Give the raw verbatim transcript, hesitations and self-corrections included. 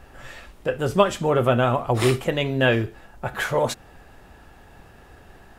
But there's much more of an awakening now across